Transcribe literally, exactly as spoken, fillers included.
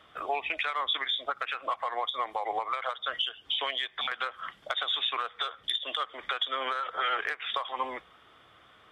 Onun üçün ki, hər hansı bir istintaq hərəkətinin aparılması ilə bağlı ola bilər. Hərçənd ki, son yeddi ayda əsaslı surətdə istintaq müddətinin və ev saxlığının